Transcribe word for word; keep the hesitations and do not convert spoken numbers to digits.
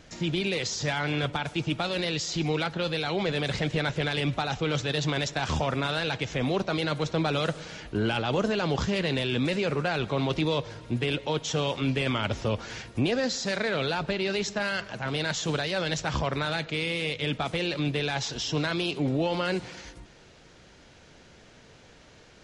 Civiles han participado en el simulacro de la U M E de Emergencia Nacional en Palazuelos de Eresma en esta jornada en la que FEMUR también ha puesto en valor la labor de la mujer en el medio rural con motivo del ocho de marzo. Nieves Herrero, la periodista, también ha subrayado en esta jornada que el papel de las Tsunami Woman